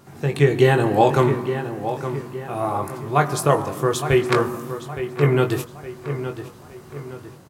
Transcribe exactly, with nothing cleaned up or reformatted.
Thank you again and welcome. Again and welcome. Uh, I'd like to start with the first paper, Hypnodif.